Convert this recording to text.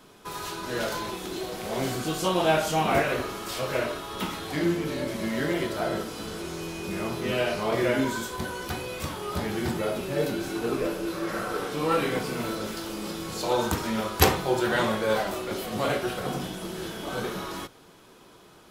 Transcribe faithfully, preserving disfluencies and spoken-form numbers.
I got you. So some of that strong already. Okay. Dude, dude, dude, you're gonna get tired. You know? Yeah. All you gotta do is just, all you gotta do is grab the peg and just let it go. So where are you guys doing with it? Solid, you know, holds it around like that. That's from my perspective.